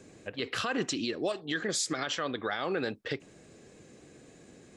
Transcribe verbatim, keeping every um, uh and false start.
You cut it to eat it. What? You're going to smash it on the ground and then pick